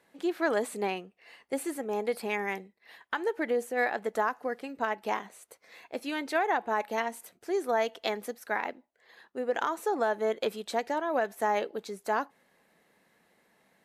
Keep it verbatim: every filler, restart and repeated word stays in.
Thank you for listening. This is Amanda Taryn. I'm the producer of the Doc Working Podcast. If you enjoyed our podcast, please like and subscribe. We would also love it if you checked out our website, which is doc